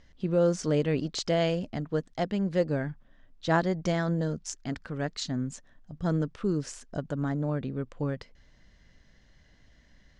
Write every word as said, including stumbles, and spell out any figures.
He rose later each day and with ebbing vigor jotted down notes and corrections upon the proofs of the Minority Report.